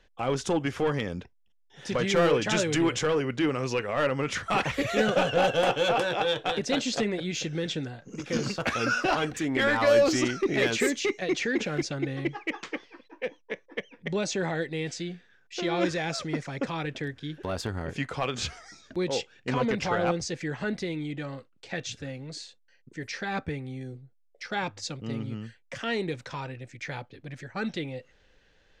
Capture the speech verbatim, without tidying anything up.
I was told beforehand by Charlie, Charlie just do, do what Charlie would do, and I was like, all right, I'm going to try. You know, it's interesting that you should mention that, because hunting analogy. Yes. At church, at church on Sunday, bless her heart, Nancy, she always asked me if I caught a turkey. Bless her heart. If you caught it, which oh, common like parlance, if you're hunting, you don't catch things. If you're trapping, you trapped something. Mm-hmm. You kind of caught it if you trapped it, but if you're hunting it,